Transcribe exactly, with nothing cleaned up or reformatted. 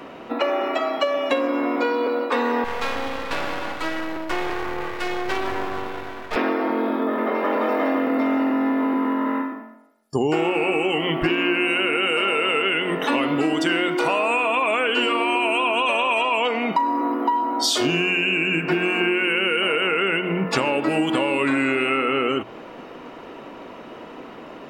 东边看不见太阳，西边找不到月。